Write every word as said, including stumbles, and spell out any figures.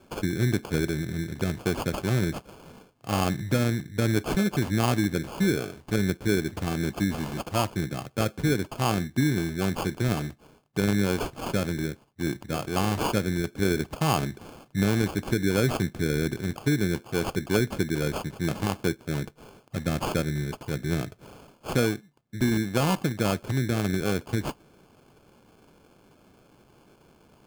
to indicate in, in against expectations, um, then, then the church is not even here during the period of time that Jesus is talking about. That period of time being, once again, during those seven years, that last seven-year period of time, known as the tribulation period, including, of course, the Great Tribulation from the halfway point of that seven years to the end. So, the wrath of God coming down on the earth takes